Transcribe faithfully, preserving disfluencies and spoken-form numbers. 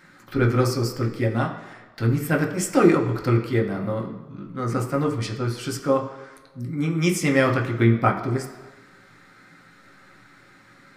które wyrosło z Tolkiena, to nic nawet nie stoi obok Tolkiena. No, no zastanówmy się, to jest wszystko, nic nie miało takiego impaktu, więc